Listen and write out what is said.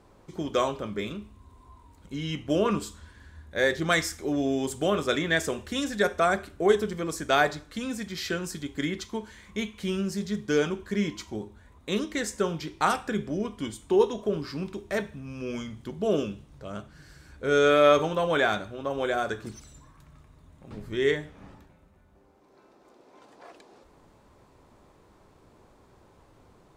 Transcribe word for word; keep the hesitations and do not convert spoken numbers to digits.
cooldown também. E bônus, é, de mais, os bônus ali, né, são quinze de ataque, oito de velocidade, quinze de chance de crítico e quinze de dano crítico. Em questão de atributos, todo o conjunto é muito bom, tá? Uh, vamos dar uma olhada, vamos dar uma olhada aqui. Vamos ver.